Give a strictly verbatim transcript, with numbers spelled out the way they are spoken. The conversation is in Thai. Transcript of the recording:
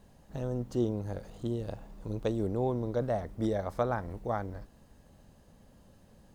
ให้มันจริงเหอะเฮียมึงไปอยู่นู่นมึงก็แดกเบียร์กับฝรั่งทุกวันนะ